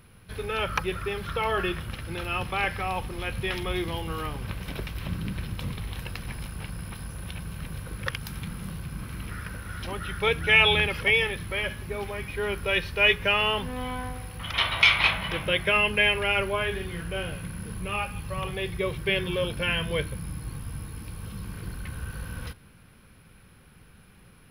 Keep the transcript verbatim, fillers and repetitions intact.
enough to get them started, and then I'll back off and let them move on their own. Once you put cattle in a pen, it's best to go make sure that they stay calm. If they calm down right away, then you're done. If not, you probably need to go spend a little time with them.